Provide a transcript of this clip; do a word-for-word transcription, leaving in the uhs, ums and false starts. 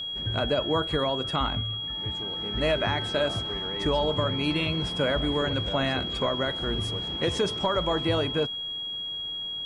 uh, that work here all the time. They have access to all of our meetings, to everywhere in the plant, to our records. It's just part of our daily business.